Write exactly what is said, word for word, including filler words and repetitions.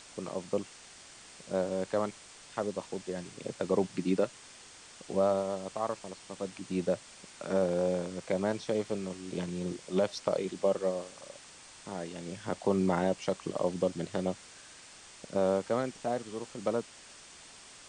يكون افضل. آه كمان حابب اخد يعني تجارب جديدة واتعرف على ثقافات جديدة. آه كمان شايف انه ال- يعني اللايف ستايل بره يعني هكون معاه بشكل افضل من هنا. آه كمان انت عارف ظروف البلد